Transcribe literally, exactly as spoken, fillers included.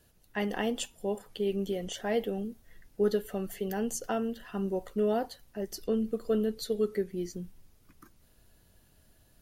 Ein Einspruch gegen die Entscheidung wurde vom Finanzamt Hamburg-Nord als unbegründet zurückgewiesen.